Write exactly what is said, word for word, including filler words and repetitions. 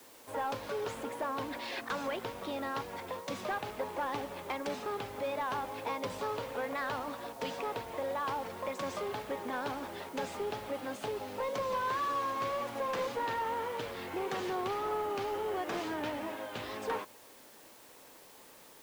Music song, I'm waking up. We stop the fight and we bump it up, and it's over now. We got the love. There's no secret now, no secret, no secret. When the lights are bright, they don't know what they heard. So